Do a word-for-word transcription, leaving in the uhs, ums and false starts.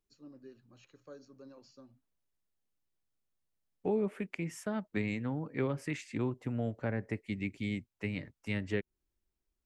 Esse é o nome dele. Acho que faz o Daniel San. Ou eu fiquei sabendo, eu assisti o último Karate Kid que tem, tinha Jack.